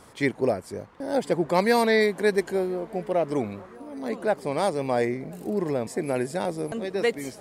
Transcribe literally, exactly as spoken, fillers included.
circulația. Ăștia cu camioane crede că cumpăra drumul. Mai claxonează, mai urlă, semnalizează. Vedeți prin